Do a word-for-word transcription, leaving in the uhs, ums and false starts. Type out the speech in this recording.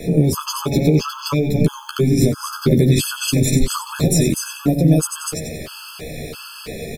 Natomiast